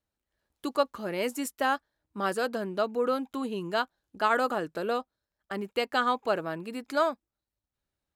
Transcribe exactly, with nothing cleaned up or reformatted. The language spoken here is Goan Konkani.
तुका खरेंच दिसता म्हाजो धंदो बुडोवन तूं हिंगा गाडो घालतलो आनी तेका हांव परवानगी दितलों?